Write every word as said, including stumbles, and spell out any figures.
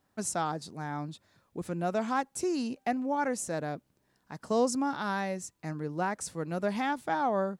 massage lounge with another hot tea and water setup. I close my eyes and relax for another half hour